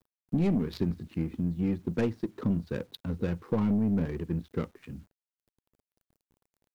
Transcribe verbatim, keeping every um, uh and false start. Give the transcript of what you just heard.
Numerous institutions use the basic concept as their primary mode of instruction.